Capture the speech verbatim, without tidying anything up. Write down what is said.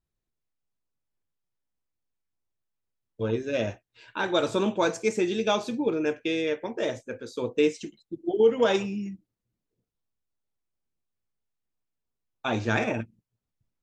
Pois é. Agora, só não pode esquecer de ligar o seguro, né? Porque acontece, né? A pessoa ter esse tipo de seguro, aí, aí já era.